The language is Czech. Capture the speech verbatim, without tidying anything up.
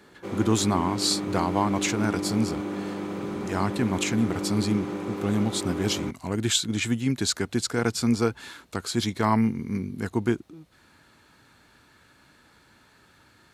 Kdo z nás dává nadšené recenze? Já těm nadšeným recenzím úplně moc nevěřím, ale když, když vidím ty skeptické recenze, tak si říkám, jakoby